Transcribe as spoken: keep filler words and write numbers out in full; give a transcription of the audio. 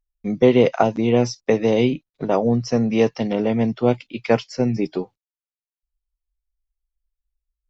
Bere adierazpenei laguntzen dieten elementuak ikertzen ditu.